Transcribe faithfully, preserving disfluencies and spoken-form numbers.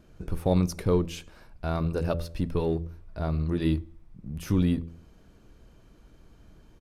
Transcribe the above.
a performance coach um, that helps people um, really truly